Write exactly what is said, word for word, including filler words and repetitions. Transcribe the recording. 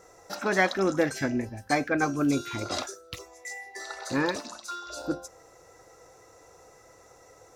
उसको जाके उधर छोड़ने का, काई को ना बोल नहीं खाएगा। हाँ